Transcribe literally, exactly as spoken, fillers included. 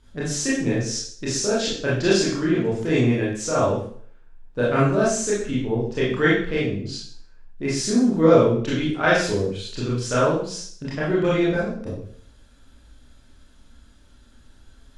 And sickness is such a disagreeable thing in itself that unless sick people take great pains, they soon grow to be eyesores to themselves and everybody about them.